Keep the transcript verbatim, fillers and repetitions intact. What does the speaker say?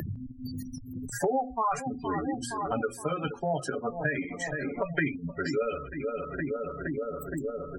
Four partial groups and a further quarter of a page are being preserved.